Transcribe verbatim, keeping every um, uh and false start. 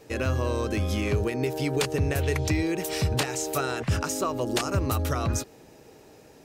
Get a hold of you, and if you with another dude, that's fine. I solve a lot of my problems